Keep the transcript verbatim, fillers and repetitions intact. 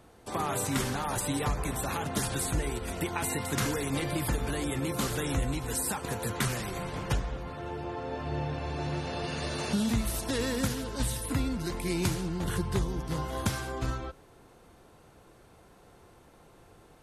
Farsi and Arsi, Arkins, the hardest to slay. The acid for grain, it leave the blade and leave the vein and leave the suck at the tray. Liefde is vriendelijk en geduldig.